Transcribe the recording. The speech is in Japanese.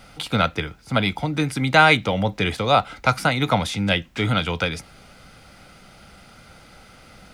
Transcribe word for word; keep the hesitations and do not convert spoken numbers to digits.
大きくなってる。つまりコンテンツ見たいと思ってる人がたくさんいるかもしれないというふうな状態です。